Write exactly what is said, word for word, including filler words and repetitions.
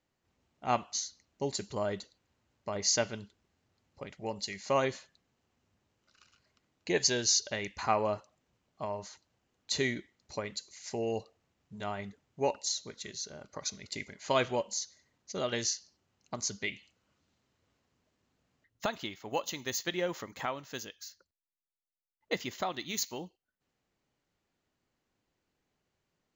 amps multiplied by seven point one two five gives us a power of two point four nine watts, which is uh, approximately two point five watts. So that is answer B. Thank you for watching this video from Cowan Physics. If you found it useful,